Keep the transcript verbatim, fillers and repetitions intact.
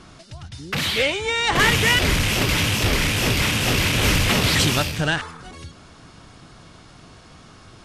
幻影ハリケーン決まったな。